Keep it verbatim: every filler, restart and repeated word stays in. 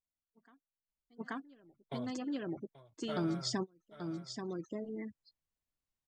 Một cốc. Nên nó giống như là một cái chiên. Ừ, xong, ừ, xong rồi cái